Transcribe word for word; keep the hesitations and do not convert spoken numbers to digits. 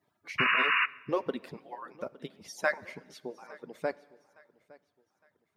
Nobody can warrant that these sanctions will have an effect.